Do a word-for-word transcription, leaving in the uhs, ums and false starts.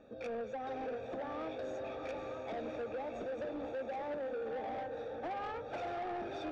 Goes on in a flash and forgets his infidelity.